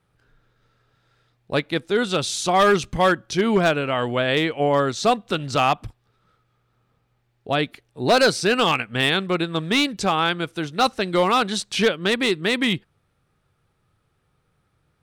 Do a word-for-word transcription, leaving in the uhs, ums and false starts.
Like if there's a SARS part two headed our way or something's up, like let us in on it, man. But in the meantime, if there's nothing going on, just chill. Maybe, maybe,